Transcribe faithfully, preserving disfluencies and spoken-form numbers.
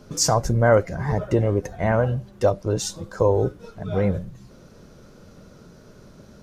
South America had dinner with Aaron, Douglas, Nicole, and Raymond.